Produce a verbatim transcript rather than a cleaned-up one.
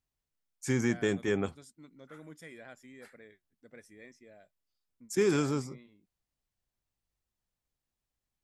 O Sí, sí, te sea, no, no, entiendo. no- no tengo muchas ideas así de, pre- de presidencia, Sí, de eso es, planning